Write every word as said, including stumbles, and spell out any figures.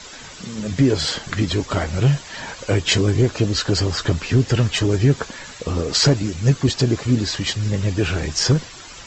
без видеокамеры, человек, я бы сказал, с компьютером, человек солидный, пусть Олег Виллисович на меня не обижается,